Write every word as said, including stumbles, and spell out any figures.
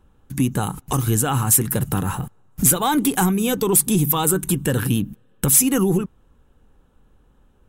पीता और ग़िज़ा हासिल करता रहा। ज़बान की अहमियत और उसकी हिफाजत की तरगीब। तफ़सीर रूहुल